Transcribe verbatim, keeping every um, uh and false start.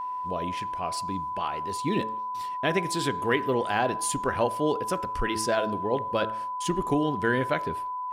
why you should possibly buy this unit. And I think it's just a great little ad. It's super helpful. It's not the prettiest ad in the world, but super cool and very effective.